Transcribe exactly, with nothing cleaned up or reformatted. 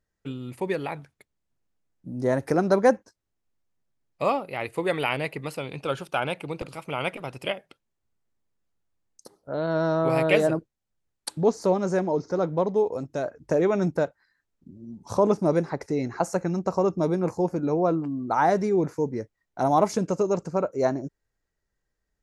الفوبيا اللي عندك. يعني الكلام ده بجد؟ اه يعني فوبيا من العناكب مثلا، انت لو شفت عناكب وانت بتخاف من العناكب هتترعب. آه يعني. وهكذا. بص، هو انا زي ما قلت لك برضو، انت تقريبا انت خالط ما بين حاجتين، حاسك ان انت خالط ما بين الخوف اللي هو العادي والفوبيا. انا ما اعرفش انت تقدر تفرق يعني.